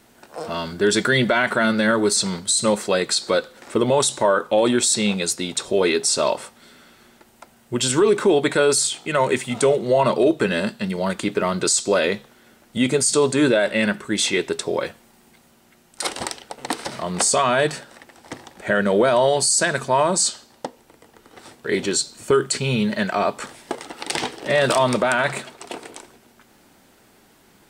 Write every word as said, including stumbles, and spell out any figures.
Um, there's a green background there with some snowflakes, but for the most part, all you're seeing is the toy itself. Which is really cool because, you know, if you don't want to open it and you want to keep it on display, you can still do that and appreciate the toy. On the side, Père Noël, Santa Claus, for ages thirteen and up. And on the back,